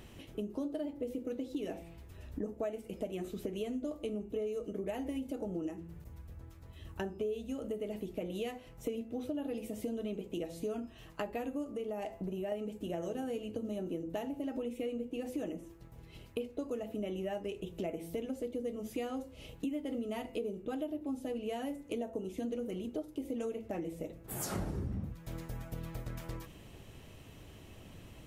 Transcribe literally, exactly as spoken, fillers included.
en contra de especies protegidas, los cuales estarían sucediendo en un predio rural de dicha comuna. Ante ello, desde la Fiscalía se dispuso la realización de una investigación a cargo de la Brigada Investigadora de Delitos Medioambientales de la Policía de Investigaciones. Esto con la finalidad de esclarecer los hechos denunciados y determinar eventuales responsabilidades en la comisión de los delitos que se logre establecer.